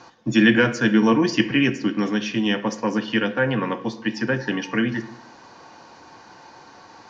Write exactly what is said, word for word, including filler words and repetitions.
Делегация Беларуси приветствует назначение посла Захира Танина на пост председателя межправительственного